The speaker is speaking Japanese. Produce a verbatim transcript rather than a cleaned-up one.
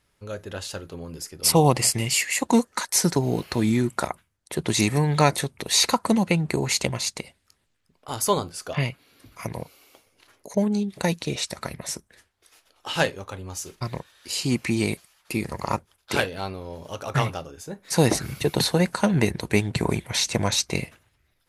考えてらっしゃると思うんですけども。そうですね。就職活動というか、ちょっと自分がちょっと資格の勉強をしてまして。あ、そうなんですか。はい。あの、公認会計士ってわかります？はい、わかります。あの、シーピーエー っていうのがあって。はい、あの、アカアカウンはい。タントですね。そうですね。ちょっとそれ関連の勉強を今してまして。